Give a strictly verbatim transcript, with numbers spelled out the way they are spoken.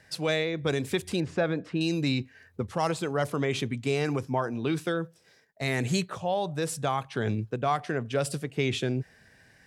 this way, but in fifteen seventeen, the, the Protestant Reformation began with Martin Luther, and he called this doctrine, the doctrine of justification,